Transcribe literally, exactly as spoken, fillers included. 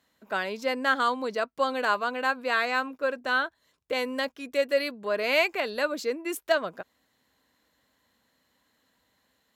सकाळीं जेन्ना हांव म्हज्या पंगडा वांगडा व्यायाम करतां तेन्ना कितें तरी बरें केल्लेभशेन दिसता म्हाका.